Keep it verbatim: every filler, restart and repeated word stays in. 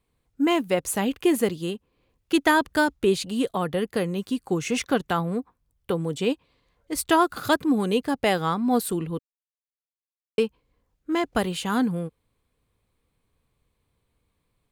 میں web site کے ذریعے کتاب کا پیشگی آرڈر کرنے کی کوشش کرتا ہوں تو مجھے اسٹاک ختم ہونے کا پیغام موصول ہوتا ہے۔ میں پریشان ہوں۔